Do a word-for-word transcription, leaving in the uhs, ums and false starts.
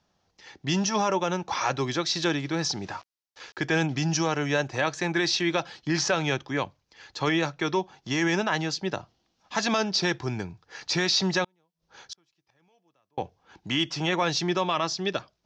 민주화로 가는 과도기적 시절이기도 했습니다. 그때는 민주화를 위한 대학생들의 시위가 일상이었고요. 저희 학교도 예외는 아니었습니다. 하지만 제 본능, 제 심장은요, 솔직히 데모보다도 미팅에 관심이 더 많았습니다.